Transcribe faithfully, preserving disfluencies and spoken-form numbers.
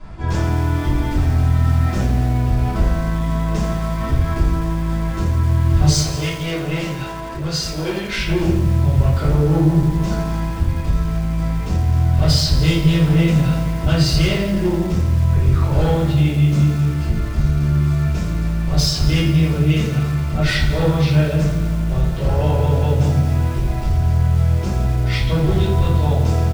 Последнее время мы слышим вокруг, последнее время на землю приходит. Последнее время, а что же потом? Что будет потом?